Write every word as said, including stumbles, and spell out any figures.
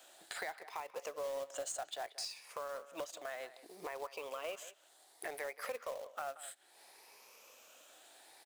preoccupied with the role of the subject for most of my, my working life. I'm very critical of